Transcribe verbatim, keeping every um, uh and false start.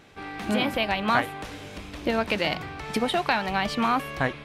いちねん生がいます、うんはい、というわけで自己紹介お願いします。はい、